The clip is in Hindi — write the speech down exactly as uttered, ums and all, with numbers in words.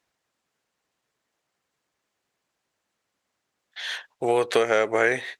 वो तो है भाई।